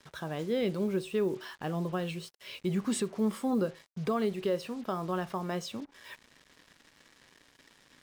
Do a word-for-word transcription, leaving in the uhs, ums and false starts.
pour travailler, et donc je suis au, à l'endroit juste. Et du coup se confondent dans l'éducation, enfin dans la formation,